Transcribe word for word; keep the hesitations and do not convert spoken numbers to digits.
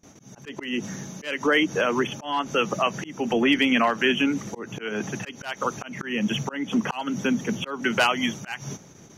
I think we had a great uh, response of, of people believing in our vision for, to, to take back our country and just bring some common sense conservative values back